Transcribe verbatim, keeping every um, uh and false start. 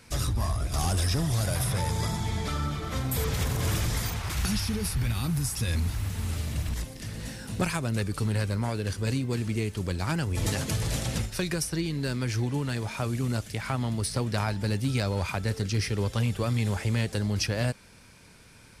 أخبار على جوهر اف ام. أشرف بن عبد السلام. مرحبا بكم من هذا الموعد الإخباري، والبداية بالعناوين. في القصرين مجهولون يحاولون اقتحام مستودع البلدية ووحدات الجيش الوطني تؤمن حماية المنشآت